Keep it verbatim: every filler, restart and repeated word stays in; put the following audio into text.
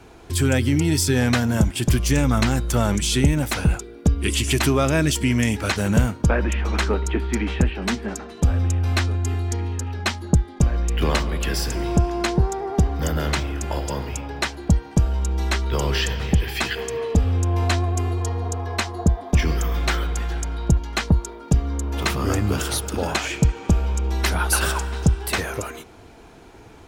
تو رگی میرسه منم که تو جمعم حتی همیشه یه نفرم، یکی که تو بغلش بیمه ای بدنم، بعدش آزاد کسی ریشه‌شو میزنم. تو هم کسمی ننمی آقامی داشمی رفیقم جونم نرد میدم. تو فقط بخست باش تهرانی.